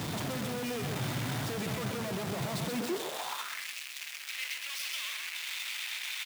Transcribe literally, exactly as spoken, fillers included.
से रिपोर्ट में प्रकाश पाई।